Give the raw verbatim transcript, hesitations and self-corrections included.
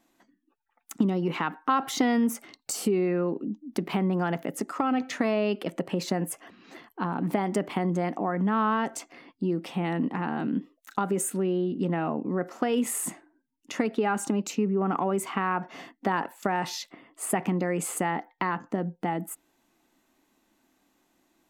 You know, you have options to, depending on if it's a chronic trach, if the patient's uh, vent dependent or not. You can um, obviously, you know, replace tracheostomy tube. You want to always have that fresh secondary set at the bedside.